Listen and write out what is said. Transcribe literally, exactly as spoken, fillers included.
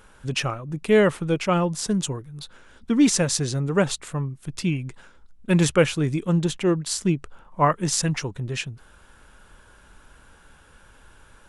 the child, the care for the child's sense organs, the recesses and the rest from fatigue, and especially the undisturbed sleep are essential conditions.